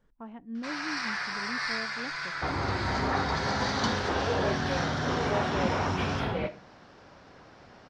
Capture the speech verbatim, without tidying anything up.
I had no reason to believe her of left us.